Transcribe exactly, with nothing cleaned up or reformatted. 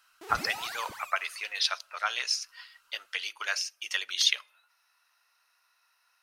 Ha tenido apariciones actorales en películas y televisión.